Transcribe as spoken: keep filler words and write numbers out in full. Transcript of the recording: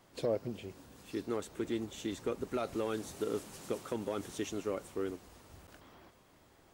type, isn't she? She's nice pudding. She's got the bloodlines that have got combine positions right through them.